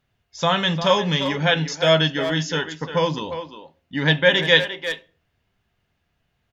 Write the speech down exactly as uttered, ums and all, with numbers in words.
Simon told me you hadn't started your research proposal. You had better get...